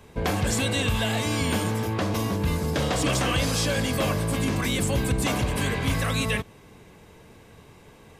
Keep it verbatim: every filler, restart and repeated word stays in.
Es wird ihr leid. Du hast noch immer schöne Worte für die Briefe und für die Zeitung, für einen Beitrag in den